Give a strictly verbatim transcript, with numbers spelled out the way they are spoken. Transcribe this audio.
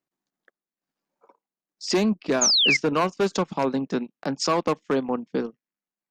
Saint Gia is northwest of Harlington and south of Raymondville.